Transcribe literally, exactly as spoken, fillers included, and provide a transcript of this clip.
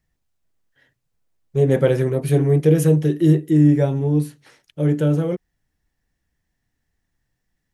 Me, me parece una opción muy interesante y, y digamos, ahorita vas a volver.